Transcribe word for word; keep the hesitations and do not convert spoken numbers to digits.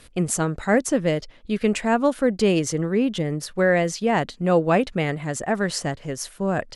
In some parts of it, you can travel for days in regions where as yet no white man has ever set his foot.